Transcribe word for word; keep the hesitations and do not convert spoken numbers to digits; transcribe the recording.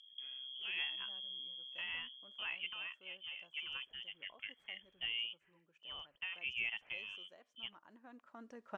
für die Einladung in Ihre Sendung und vor allem dafür, dass sie das Interview aufgezeichnet und mir zur Verfügung gestellt hat. Weil ich das Gespräch so selbst nochmal anhören konnte, konnte